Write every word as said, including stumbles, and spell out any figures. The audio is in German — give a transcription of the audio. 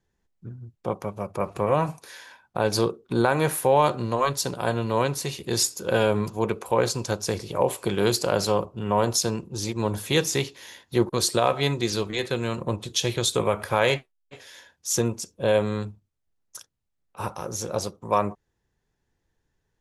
Ba, ba, ba, ba, ba. Also lange vor neunzehnhunderteinundneunzig ist, ähm, wurde Preußen tatsächlich aufgelöst, also neunzehnhundertsiebenundvierzig. Jugoslawien, die Sowjetunion und die Tschechoslowakei sind, ähm, ha- also waren